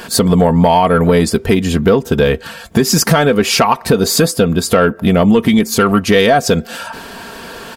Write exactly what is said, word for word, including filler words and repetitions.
some of the more modern ways that pages are built today. This is kind of a shock to the system to start, you know, I'm looking at Server dot J S and